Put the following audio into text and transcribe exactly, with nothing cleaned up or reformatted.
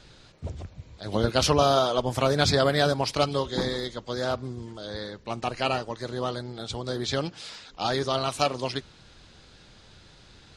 En cualquier caso, la, la Ponferradina se ya venía demostrando que, que podía eh, plantar cara a cualquier rival en, en segunda división. Ha ido a lanzar dos victorias.